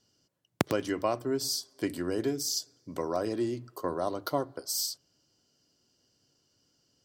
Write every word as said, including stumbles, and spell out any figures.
Plagiobothris figuratus, variety Corallicarpus.